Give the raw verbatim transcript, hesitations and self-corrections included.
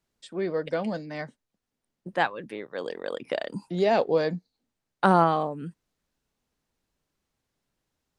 we were going there. That would be really, really good. Yeah, it would. Um,